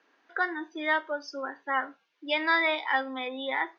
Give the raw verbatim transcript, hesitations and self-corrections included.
Es conocida por su asado, lleno de armerías